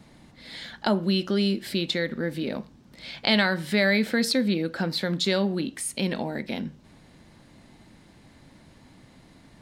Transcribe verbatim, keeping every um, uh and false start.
a weekly featured review. And our very first review comes from Jill Weeks in Oregon.